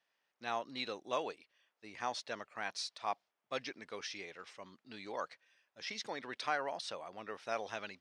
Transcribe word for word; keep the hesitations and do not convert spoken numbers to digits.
Now, Nita Lowey, the House Democrats' top budget negotiator from New York, uh, she's going to retire also. I wonder if that'll have any